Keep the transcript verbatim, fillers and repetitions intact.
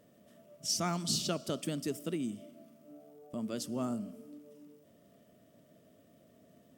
Psalms chapter twenty-three, from verse one.